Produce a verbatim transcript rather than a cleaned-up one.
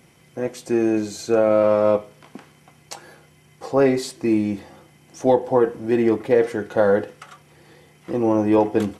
Next is uh, place the four port video capture card in one of the open